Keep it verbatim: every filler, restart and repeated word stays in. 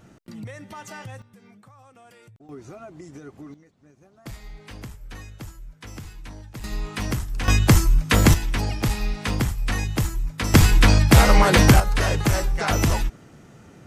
Men paçak ettim kolori. Oysana bizleri kurum etmesene. Karmali